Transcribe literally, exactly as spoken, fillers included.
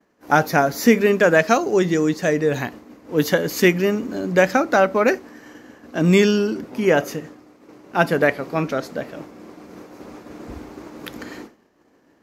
আচ্ছা সি গ্রিনটা দেখাও, ওই যে ওই সাইডের, হ্যাঁ ওই সি গ্রিন দেখাও, তারপরে নীল কি আছে, আচ্ছা দেখাও কন্ট্রাস্ট দেখাও।